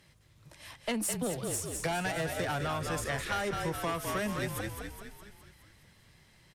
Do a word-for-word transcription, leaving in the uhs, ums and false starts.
In sports, Ghana F A announces a high-profile friendly